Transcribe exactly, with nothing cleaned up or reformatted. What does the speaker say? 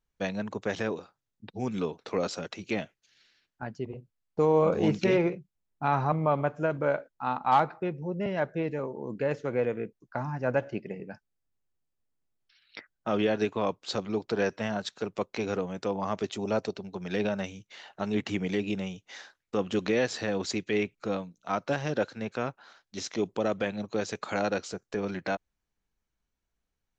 बैंगन को पहले भून लो थोड़ा सा, ठीक है। हाँ जी भी। तो भून इसे के आ, हम मतलब आ, आग पे भूने या फिर वो गैस वगैरह पे, कहाँ ज्यादा ठीक रहेगा? अब यार देखो, अब सब लोग तो रहते हैं आजकल पक्के घरों में, तो वहां पे चूल्हा तो तुमको मिलेगा नहीं, अंगीठी मिलेगी नहीं। तो अब जो गैस है उसी पे एक अ, आता है रखने का, जिसके ऊपर आप बैंगन को ऐसे खड़ा रख सकते हो, लिटा